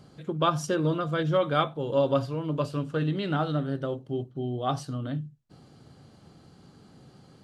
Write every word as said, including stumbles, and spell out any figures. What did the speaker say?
que o Barcelona vai jogar, pô. Ó, o Barcelona, o Barcelona foi eliminado, na verdade, por, por Arsenal, né?